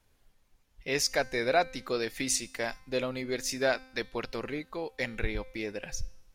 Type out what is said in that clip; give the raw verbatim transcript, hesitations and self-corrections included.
Es catedrático de Física de la Universidad de Puerto Rico en Río Piedras.